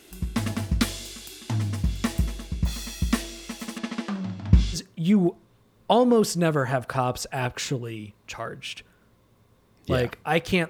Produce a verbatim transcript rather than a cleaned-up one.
You almost never have cops actually charged. Like, yeah. I can't